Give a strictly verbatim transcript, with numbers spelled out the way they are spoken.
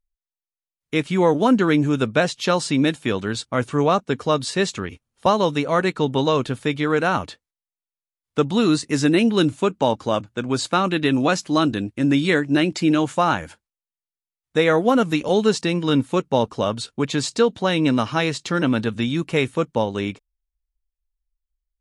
If you are wondering who the best Chelsea midfielders are throughout the club's history, follow the article below to figure it out. The Blues is an England football club that was founded in West London in the year nineteen oh five. They are one of the oldest England football clubs which is still playing in the highest tournament of the U K Football League.